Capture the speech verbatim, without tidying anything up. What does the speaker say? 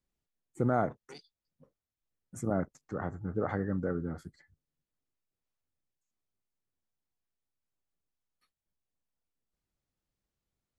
سمعت سمعت تبقى هتبقى حاجه جامده قوي دي على فكره.